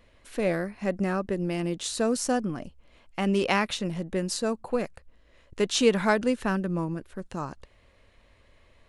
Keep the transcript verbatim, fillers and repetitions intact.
affair had now been managed so suddenly, and the action had been so quick, that she had hardly found a moment for thought.